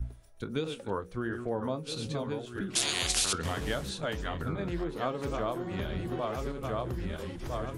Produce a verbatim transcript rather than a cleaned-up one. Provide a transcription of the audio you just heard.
Did this for three or four months until his feet hurt him, I guess. And then he was out of a job again. He was out of a job again.